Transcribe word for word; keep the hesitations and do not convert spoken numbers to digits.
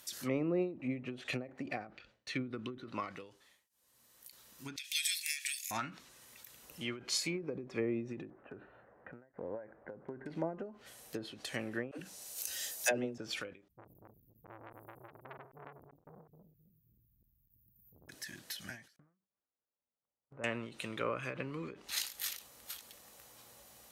Mainly, you just connect the app to the Bluetooth module. With the Bluetooth module on, you would see that it's very easy to just connect. Well, like the Bluetooth module, this would turn green. That means it's ready. To its maximum. Then you can go ahead and move it.